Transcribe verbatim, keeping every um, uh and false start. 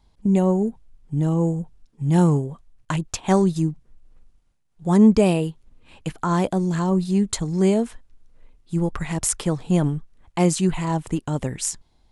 No, no, no, I tell you. One day, if I allow you to live, you will perhaps kill him as you have the others.